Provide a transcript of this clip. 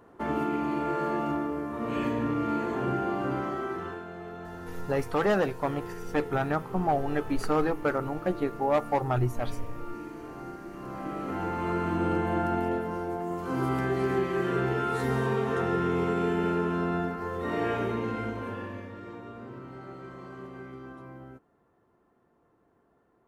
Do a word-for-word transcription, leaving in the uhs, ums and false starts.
La historia del cómic se planeó como un episodio, pero nunca llegó a formalizarse.